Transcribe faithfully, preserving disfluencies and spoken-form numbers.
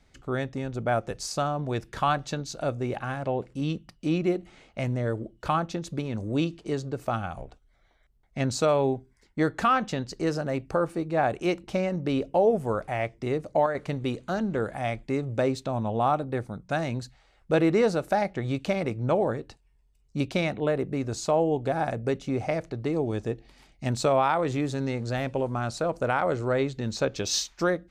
Corinthians about that some with conscience of the idol eat, eat it, and their conscience being weak is defiled. And so your conscience isn't a perfect guide. It can be overactive or it can be underactive based on a lot of different things, but it is a factor. You can't ignore it. You can't let it be the sole guide, but you have to deal with it. And so I was using the example of myself that I was raised in such a strict